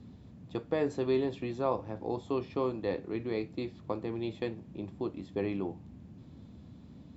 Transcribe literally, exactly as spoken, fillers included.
Japan's surveillance result have also shown that radioactive contamination in food is very low